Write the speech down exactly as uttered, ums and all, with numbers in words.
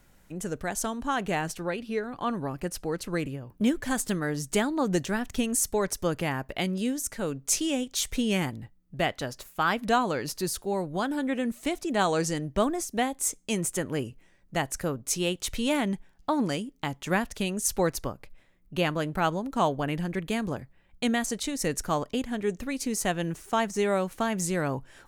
To the Press On podcast right here on Rocket Sports Radio. New customers download the DraftKings Sportsbook app and use code T H P N. Bet just five dollars to score one hundred fifty dollars in bonus bets instantly. That's code T H P N only at DraftKings Sportsbook. Gambling problem? Call one eight hundred gambler. In Massachusetts, call eight hundred, three two seven, five zero five zero